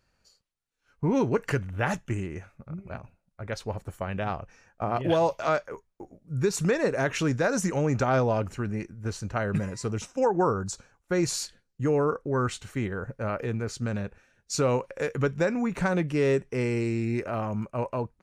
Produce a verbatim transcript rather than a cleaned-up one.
Ooh, what could that be? Uh, well, I guess we'll have to find out. Uh, yeah. Well, uh, this minute, actually, that is the only dialogue through the this entire minute. So there's four words. Face your worst fear uh, in this minute. So, but then we kind of get a, um, a, a